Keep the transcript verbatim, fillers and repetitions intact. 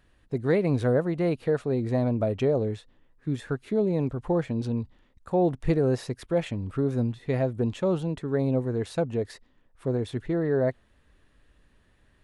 The gratings are every day carefully examined by jailers, whose Herculean proportions and cold, pitiless expression prove them to have been chosen to reign over their subjects for their superior act.